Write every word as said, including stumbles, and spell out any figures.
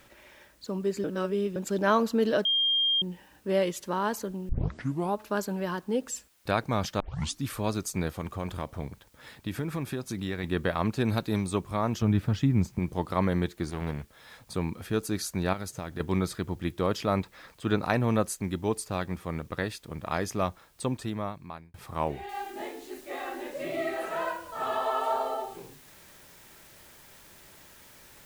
so ein bisschen, oder wie unsere Nahrungsmittel, wer isst was und überhaupt was und wer hat nichts. Dagmar Stahl ist die Vorsitzende von Kontrapunkt. Die fünfundvierzigjährige Beamtin hat im Sopran schon die verschiedensten Programme mitgesungen. Zum vierzigsten Jahrestag der Bundesrepublik Deutschland, zu den hundertsten Geburtstagen von Brecht und Eisler zum Thema Mann, Frau.